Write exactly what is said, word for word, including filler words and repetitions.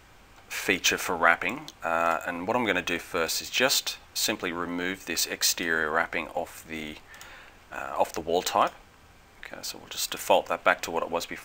feature for wrapping, uh, and what I'm going to do first is just simply remove this exterior wrapping off the uh, off the wall type. Okay, so we'll just default that back to what it was before.